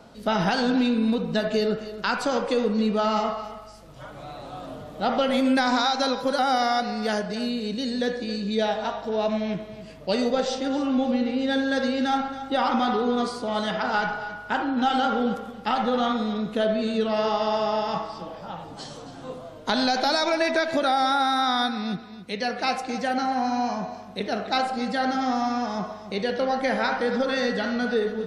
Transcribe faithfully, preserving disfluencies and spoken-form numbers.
ফাহাল মিন মুদ্দাকির, আছো কেউ নিবা? রাব্বানা ইন্না হাযাল কুরআন ইয়াহদি লিল্লাতী হিয়া আকওয়াম ওয়া ইউবাশশিরুল মুমিনিনা আল্লাযীনা ইয়া'মালুনাস সালিহাত আন্না লাহুম আজরান কাবীরা। আল্লাহ তাআলা বলেন এটা কোরআন, এটার কাজ কি জানো? এটার কাজ কি জানো? এটা তোমাকে হাতে ধরে জান্নাতে